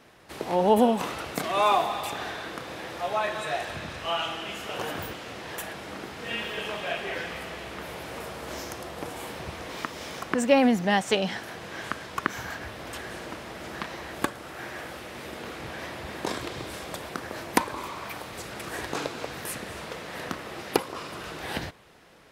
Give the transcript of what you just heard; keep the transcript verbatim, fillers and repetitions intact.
Oh. Oh. How wide is that? Um, east of there. And there's one back here. This game is messy.